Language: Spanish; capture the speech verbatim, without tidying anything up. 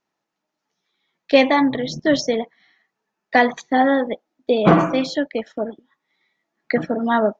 Quedan restos de la calzada de acceso que formaba